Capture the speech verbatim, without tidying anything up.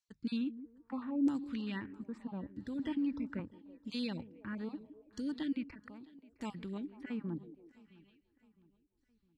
नि गाहाय मावखुलिया बोसोराव द' दाननि थाखाय लेहआव आरो द' दाननि थाखाय स्कार्दुआव जायोमोन।